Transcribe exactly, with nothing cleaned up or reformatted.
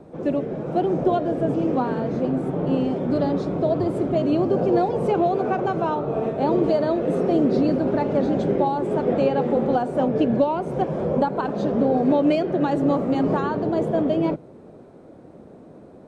Foram todas as linguagens e durante todo esse período que não encerrou no Carnaval. É um verão estendido para que a gente possa ter a população que gosta da parte do momento mais movimentado, mas também a